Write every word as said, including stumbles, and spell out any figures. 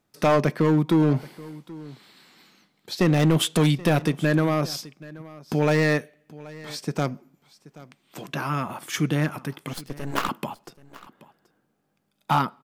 dostal takovou tu... Prostě najednou stojíte a teď najednou vás poleje prostě ta voda a všude a teď prostě ten nápad. A